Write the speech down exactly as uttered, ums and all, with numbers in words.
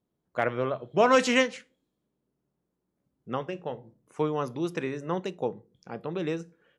O cara veio lá, boa noite, gente. Não tem como. Foi umas duas, três vezes, não tem como. Ah, então beleza.